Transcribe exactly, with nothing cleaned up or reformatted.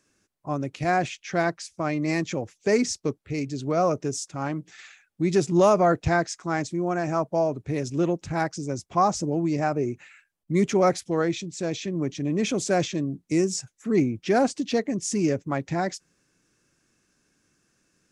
on the Cash Tracks Financial Facebook page as well at this time. We just love our tax clients. We want to help all to pay as little taxes as possible. We have a mutual exploration session, which an initial session is free, just to check and see if my tax